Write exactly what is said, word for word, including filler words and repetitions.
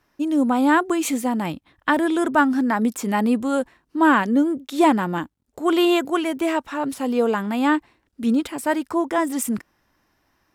इनोमाया बैसो जानाय आरो लोरबां होन्ना मिथिनानैबो मा नों गिया नामा गले गले देहा फाहामसालियाव लांनाया बिनि थासारिखौ गाज्रिसिन